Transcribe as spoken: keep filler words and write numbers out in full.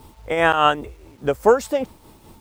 And the first thing